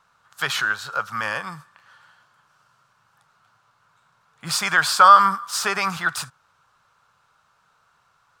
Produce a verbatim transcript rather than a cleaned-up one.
fishers of men. You see, there's some sitting here today